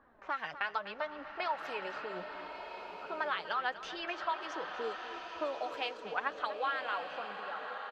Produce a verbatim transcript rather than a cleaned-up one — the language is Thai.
สถานการณ์ตอนนี้มันไม่โอเคเลยคือคือมันหลายรอบแล้วที่ไม่ชอบที่สุดคือคือโอเคถือว่าถ้าเขาว่าเราคนเดียว